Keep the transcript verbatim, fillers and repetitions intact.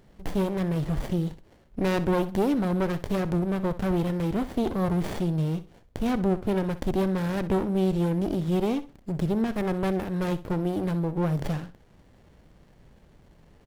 na Nairobi, na andũ aingĩ maumaga Kiambu magoka wĩra Nairobi o rũcinĩ. Kiambu kwĩna makĩria ma andũ mirioni igĩrĩ ngiri magana mana ma ikũmi na mũgwanja.